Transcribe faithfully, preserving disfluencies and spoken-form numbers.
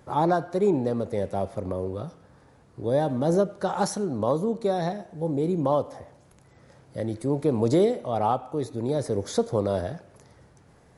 आला तरीन नेमतें अता फरमाऊँगा। गोया मज़हब का असल मौजू क्या है, वो मेरी मौत है। यानी चूँकि मुझे और आपको इस दुनिया से रुखसत होना है,